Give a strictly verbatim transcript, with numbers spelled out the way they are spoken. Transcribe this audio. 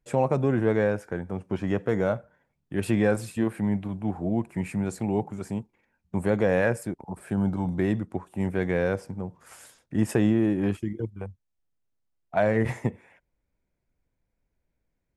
tinha um locador de V H S, cara. Então, tipo, eu cheguei a pegar. E eu cheguei a assistir o filme do, do Hulk, uns filmes assim loucos, assim, no V H S, o filme do Baby, Porquinho em V H S. Então, isso aí eu cheguei a ver. Aí,